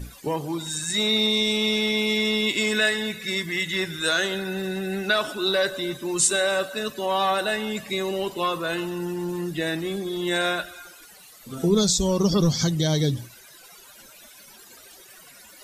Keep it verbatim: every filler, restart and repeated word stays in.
وهزي إليك بجذع النخلة تساقط عليك رطبا جنيا.